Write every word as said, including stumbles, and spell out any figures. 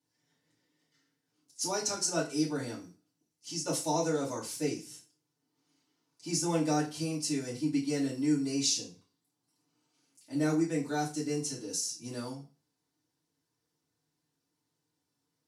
So why it talks about Abraham. He's the father of our faith. He's the one God came to, and he began a new nation. And now we've been grafted into this, you know.